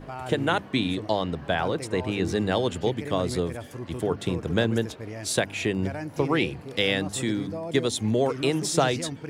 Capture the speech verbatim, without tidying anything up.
cannot be on the ballot, that he is ineligible because of the fourteenth Amendment, Section three. And to give us more insight